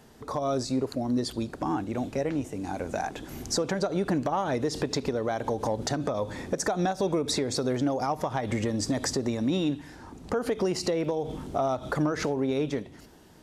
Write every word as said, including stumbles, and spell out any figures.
cause you to form this weak bond. You don't get anything out of that. So it turns out you can buy this particular radical called TEMPO. It's got methyl groups here, so there's no alpha hydrogens next to the amine. Perfectly stable uh, commercial reagent.